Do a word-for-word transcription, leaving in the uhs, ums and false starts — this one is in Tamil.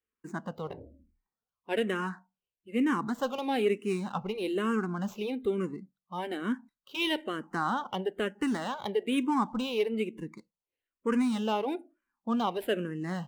சத்தத்தோட. அடடா, இது என்ன அபசகுனமா இருக்கே அப்படின்னு எல்லாரோட மனசுலயும் தோணுது. ஆனா கீழே பார்த்தா அந்த தட்டுல அந்த தீபம் அப்படியே எரிஞ்சுக்கிட்டு இருக்கு. உடனே எல்லாரும் ஒன்னும் அபசகுனம் இல்ல,